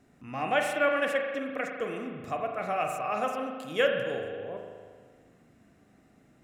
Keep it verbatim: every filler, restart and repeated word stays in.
मम श्रवणशक्तिं प्रष्टुं भवतः साहसं कियत् भोः?